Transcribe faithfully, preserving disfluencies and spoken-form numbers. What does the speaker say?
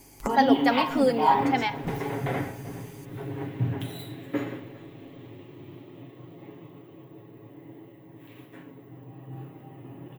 สรุปจะไม่คืนเงินใช่ไหม